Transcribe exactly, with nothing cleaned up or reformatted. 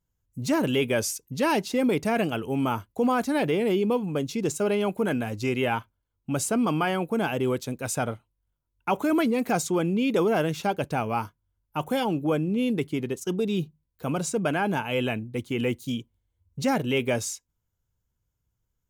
Jihar Legas jiha ce mai tarin al'umma kuma tana da yanayi mabambanci da sauran yankunan Najeriya, musamman ma yankunan arewacin ƙasar. Akwai manyan kasuwanni da wuraren shakatawa, akwai unguwanni da ke da tsibiri kamar su Banana Island da ke Lekki, jihar Legas.